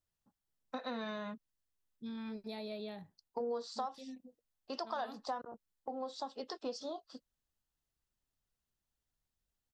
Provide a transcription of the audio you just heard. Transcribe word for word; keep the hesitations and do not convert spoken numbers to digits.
Mm-mm. Hmm, ya ya ya. Ungu soft Mungkin itu kalau oh, dicam ungu soft itu biasanya di-